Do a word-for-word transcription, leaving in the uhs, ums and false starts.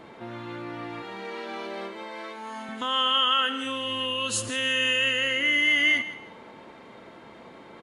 Agnus Dei.